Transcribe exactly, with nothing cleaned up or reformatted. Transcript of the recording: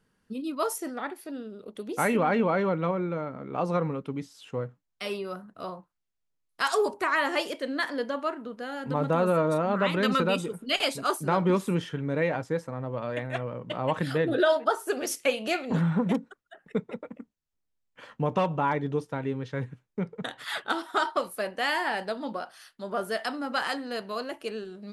ميني باص اللي عارف الاتوبيس ايوه ال... ايوه ايوه، اللي هو ال- الاصغر من الاتوبيس شويه. ايوه اه. اه وبتاع هيئة النقل ده برضو، ده ده ما ما ده ده تهزرش ده, ده معاه، ده برنس، ما ده بي... بيشوفناش ده ما اصلا. بيبصش في المرايه اساسا، انا بقى يعني انا بقى واخد بالي. ولو بص مش هيجيبني. مطب عادي دوست عليه مش عارف. اه فده ده ما بقى ما بهزر. اما بقى اللي بقول لك